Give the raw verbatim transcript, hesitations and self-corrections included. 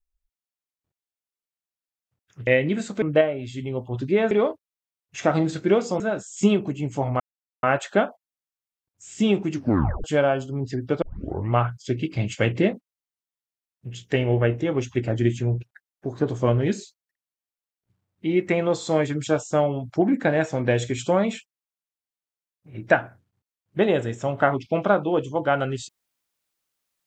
É, nível superior dez de língua portuguesa. Os carros de nível superior são cinco de informática, cinco de cursos gerais do município de Petrópolis. Marca isso aqui que a gente vai ter. A gente tem ou vai ter, eu vou explicar direitinho por que eu estou falando isso. E tem noções de administração pública, né? São dez questões. Eita, beleza, isso é um cargo de comprador, advogado,